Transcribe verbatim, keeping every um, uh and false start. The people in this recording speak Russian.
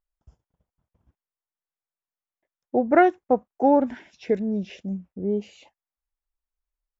убрать попкорн черничный весь